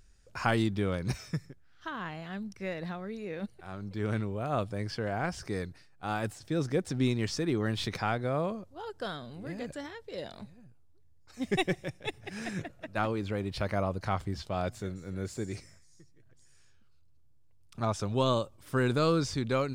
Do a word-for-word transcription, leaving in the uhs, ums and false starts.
How you doing? Hi, I'm good. How are you? I'm doing well. Thanks for asking. Uh, it feels good to be in your city. We're in Chicago. Welcome. We're yeah. good to have you. Yeah. Dawid's ready to check out all the coffee spots in, in the city. Awesome. Well, for those who don't